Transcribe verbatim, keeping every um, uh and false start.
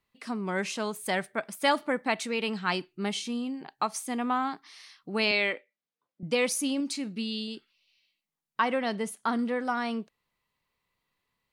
commercial self self-perpetuating hype machine of cinema where there seemed to be, I don't know, this underlying